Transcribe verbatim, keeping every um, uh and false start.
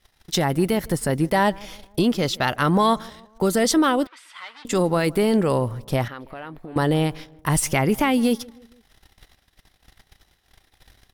جدید اقتصادی در این کشور. اما گزارش مربوط به جو بایدن رو که همکارم هومن عسکری تهیه